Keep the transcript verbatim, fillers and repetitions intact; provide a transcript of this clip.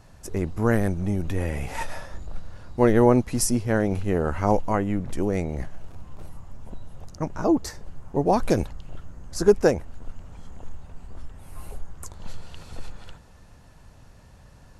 It's a brand new day. Morning everyone, P C Herring here. How are you doing? I'm out. We're walking. It's a good thing.